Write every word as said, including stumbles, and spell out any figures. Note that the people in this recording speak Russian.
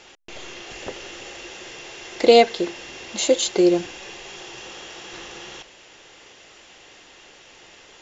Крепкий. Еще четыре.